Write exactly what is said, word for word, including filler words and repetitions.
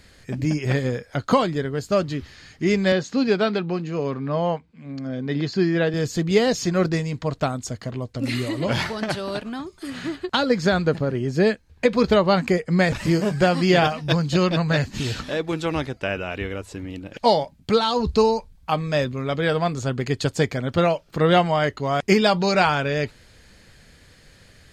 di eh, accogliere quest'oggi in studio, dando il buongiorno mh, negli studi di Radio S B S in ordine di importanza a Carlotta Migliolo. Buongiorno. Alexandra Parise. E purtroppo anche Matthew da via. Buongiorno Matthew. Eh, buongiorno anche a te Dario, grazie mille. Oh, Plauto a Melbourne. La prima domanda sarebbe che ci azzeccano, però proviamo ecco, a elaborare